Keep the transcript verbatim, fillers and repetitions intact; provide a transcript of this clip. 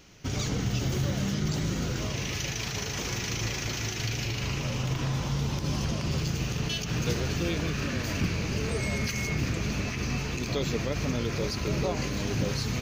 И тоже, да, на Литовской? Да. На Литовской.